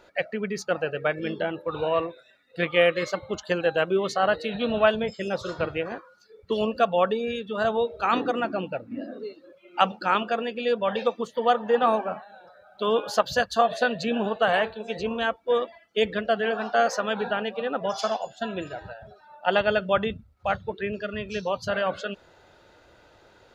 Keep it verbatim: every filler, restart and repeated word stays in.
Activities करते थे, badminton, football, cricket, ये सब कुछ खेलते थे। अभी वो सारा चीज़ भी मोबाइल में खेलना शुरू कर दिए हैं, तो उनका बॉडी जो है वो काम करना कम कर दिया है। अब काम करने के लिए बॉडी को कुछ तो वर्क देना होगा, तो सबसे अच्छा ऑप्शन जिम होता है, क्योंकि जिम में आपको एक घंटा डेढ़ घंटा समय बिताने के लिए ना बहुत सारा ऑप्शन मिल जाता है। अलग अलग बॉडी पार्ट को ट्रेन करने के लिए बहुत सारे ऑप्शन